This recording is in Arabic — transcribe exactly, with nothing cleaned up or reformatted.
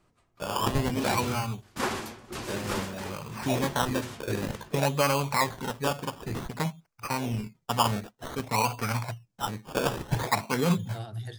أغنية جميلة أوي يعني. في ناس عندك في ناس بقى لو أنت عاوز تربيها تروح في الشتاء عشان طبعا الشتاء وقت راحة يعني حرفيا.